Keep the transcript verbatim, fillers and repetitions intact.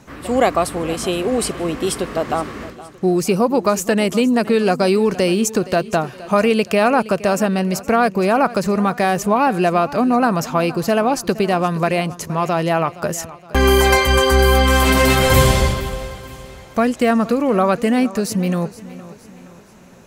suurekasvulisi uusi puid istutada. Uusi hobukastaneid linna küll aga juurde ei istutata. Harilike jalakate asemel, mis praegu jalakasurma käes vaevlevad, on olemas haigusele vastupidavam variant madaljalakas. Balti jaama turul avati näitus Minu